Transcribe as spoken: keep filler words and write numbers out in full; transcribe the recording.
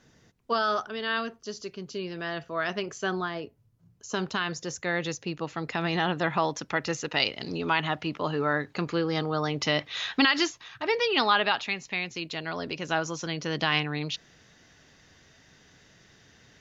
Well, I mean, I would just to continue the metaphor, I think sunlight sometimes discourages people from coming out of their hole to participate. And you might have people who are completely unwilling to, I mean, I just, I've been thinking a lot about transparency generally because I was listening to the Diane Rehm show.